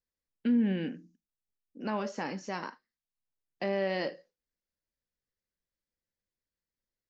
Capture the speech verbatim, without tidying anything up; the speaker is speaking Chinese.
嗯，那我想一下，呃，